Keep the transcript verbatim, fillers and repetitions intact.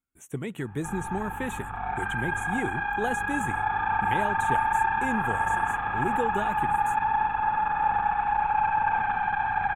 is to make your business more efficient, which makes you less busy. Mail checks, invoices, legal documents.